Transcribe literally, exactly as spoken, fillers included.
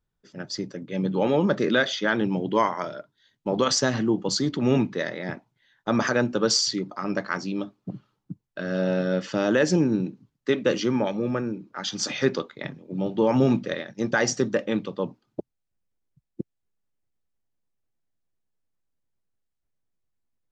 في نفسيتك جامد. وعموما ما تقلقش، يعني الموضوع موضوع سهل وبسيط وممتع يعني. اهم حاجه انت بس يبقى عندك عزيمه. آه فلازم تبدا جيم عموما عشان صحتك يعني، وموضوع ممتع يعني. انت عايز تبدا امتى طب؟